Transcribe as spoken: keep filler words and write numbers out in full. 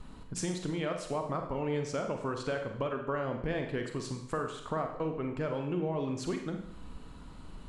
It seems to me I'd swap my pony and saddle for a stack of buttered brown pancakes with some first crop open kettle New Orleans sweetener.